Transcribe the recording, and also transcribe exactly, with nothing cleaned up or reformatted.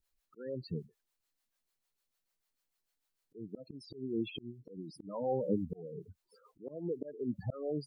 granted a reconciliation that is null and void, one that imperils